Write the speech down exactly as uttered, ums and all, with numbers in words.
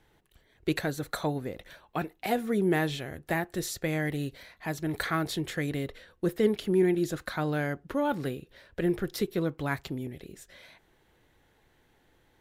because of COVID. On every measure, that disparity has been concentrated within communities of color broadly, but in particular Black communities.